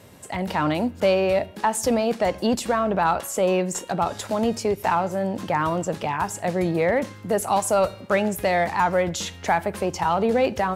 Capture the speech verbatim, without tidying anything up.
and counting. They estimate that each roundabout saves about twenty-two thousand gallons of gas every year. This also brings their average traffic fatality rate down